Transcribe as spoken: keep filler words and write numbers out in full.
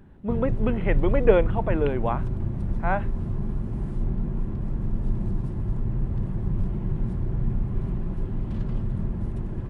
มึงไม่มึงเห็นมึงไม่เดินเข้าไปเลยวะฮะ